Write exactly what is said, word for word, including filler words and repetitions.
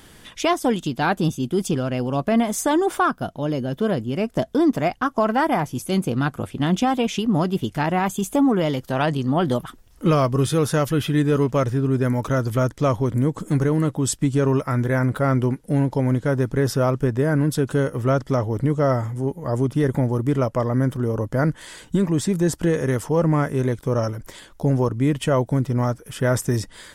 și a solicitat instituțiilor europene să nu facă o legătură directă între acordarea asistenței macrofinanciare și modificarea sistemului electoral din Moldova. La Bruxelles se află și liderul Partidului Democrat Vlad Plahotniuc, împreună cu speakerul Andrean Candu. Un comunicat de presă al P D anunță că Vlad Plahotniuc a avut ieri convorbiri la Parlamentul European, inclusiv despre reforma electorală. Convorbiri ce au continuat și astăzi.